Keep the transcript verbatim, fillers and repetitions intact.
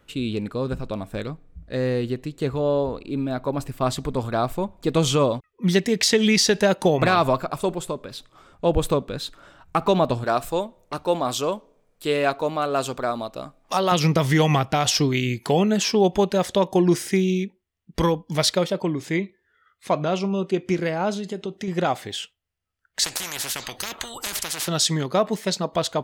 γενικό, δεν θα το αναφέρω. Ε, γιατί και εγώ είμαι ακόμα στη φάση που το γράφω και το ζω. Γιατί εξελίσσεται ακόμα. Μπράβο, αυτό όπως το πες. Όπως το πες. Ακόμα το γράφω, ακόμα ζω και ακόμα αλλάζω πράγματα. Αλλάζουν τα βιώματά σου, οι εικόνες σου, οπότε αυτό ακολουθεί, προ... βασικά όχι ακολουθεί, φαντάζομαι ότι επηρεάζει και το τι γράφεις. Ξεκίνησες από κάπου, έφτασες σε ένα σημείο κάπου, θες να πας κάπου